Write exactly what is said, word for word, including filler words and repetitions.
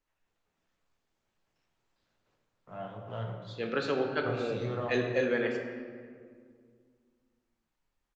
Siempre se busca como Sí, el, bro. el beneficio.